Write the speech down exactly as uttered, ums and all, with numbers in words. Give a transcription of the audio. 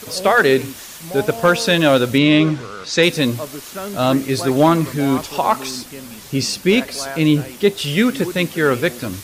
started that the person or the being, Satan, um, is the one who talks, he speaks, and he gets you to think you're a victim.